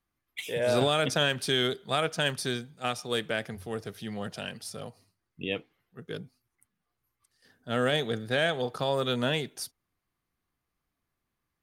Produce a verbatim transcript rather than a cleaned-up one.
Yeah. There's a lot of time to a lot of time to oscillate back and forth a few more times. So yep, we're good. All right, with that, we'll call it a night.